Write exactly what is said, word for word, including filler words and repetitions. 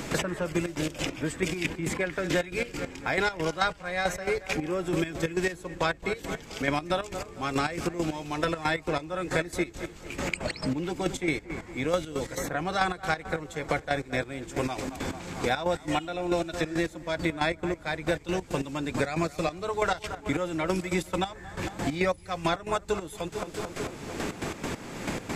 శాసనసభ్యుల దృష్టికి తీసుకెళ్లడం జరిగి అయినా వృధా ప్రయాసై ఈరోజు మేము తెలుగుదేశం పార్టీ మేమందరం మా నాయకులు మా మండల నాయకులు అందరం కలిసి ముందుకొచ్చి ఈరోజు ఒక శ్రమదాన కార్యక్రమం చేపట్టడానికి నిర్ణయించుకున్నాము. యావత్ మండలంలో ఉన్న తెలుగుదేశం పార్టీ నాయకులు కార్యకర్తలు కొంతమంది గ్రామస్తులు అందరూ కూడా ఈరోజు నడుం బిగిస్తున్నాం. ఈ యొక్క మరమ్మతులు సొంత